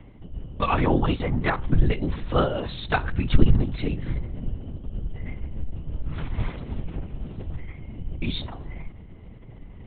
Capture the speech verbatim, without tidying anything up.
but I always end up with a little fur stuck between my teeth. Peace out.